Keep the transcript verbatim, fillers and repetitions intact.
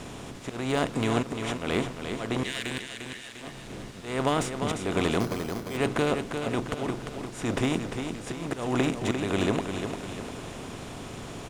ചെറിയ ന്യൂനപക്ഷങ്ങളെ പടിഞ്ഞാറ് ദേവാസ് ജില്ലകളിലും കിഴക്ക് അനുപൂർ, സിധി, സിംഗ്രൗളി ജില്ലകളിലും